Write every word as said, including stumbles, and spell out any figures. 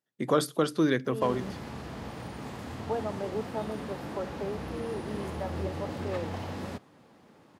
¿Y cuál es cuál es tu director Y favorito? bueno, me gusta mucho Scorsese y también porque